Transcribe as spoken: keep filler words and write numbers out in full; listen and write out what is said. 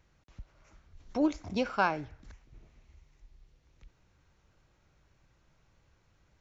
пульт не хай